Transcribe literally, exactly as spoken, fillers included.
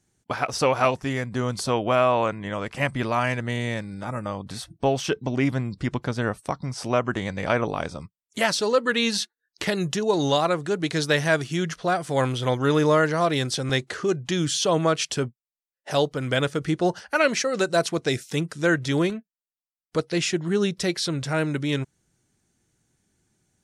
so healthy and doing so well, and, you know, they can't be lying to me, and I don't know, just bullshit believing people because they're a fucking celebrity and they idolize them. Yeah, celebrities can do a lot of good because they have huge platforms and a really large audience, and they could do so much to help and benefit people, and I'm sure that that's what they think they're doing, but they should really take some time to be in